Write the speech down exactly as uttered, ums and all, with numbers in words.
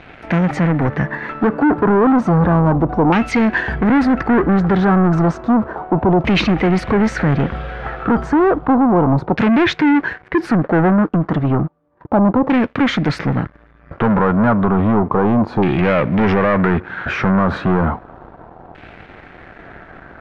стала ця робота? Яку роль зіграла дипломатія в розвитку міждержавних зв'язків у політичній та військовій сфері? Про це поговоримо з Петром Бештою в підсумковому інтерв'ю. Пане Петре, прошу до слова. Доброго дня, дорогі українці. Я дуже радий, що в нас є